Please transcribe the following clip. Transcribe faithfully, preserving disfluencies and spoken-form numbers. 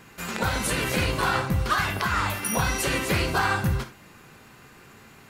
One, two, three, four, high five. One, two, three, four.